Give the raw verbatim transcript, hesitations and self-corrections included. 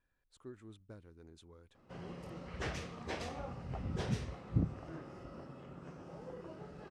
Scrooge was better than his word.